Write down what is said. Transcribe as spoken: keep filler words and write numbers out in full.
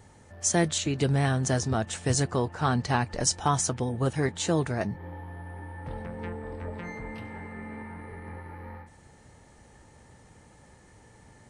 said she demands as much physical contact as possible with her children.